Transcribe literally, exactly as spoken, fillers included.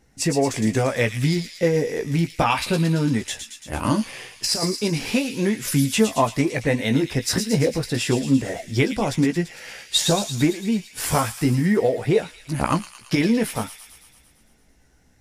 til vores lyttere, at vi, øh, vi barsler med noget nyt. Ja. Som en helt ny feature, og det er blandt andet Katrine her på stationen, der hjælper os med det, så vil vi fra det nye år her, ja. gældende fra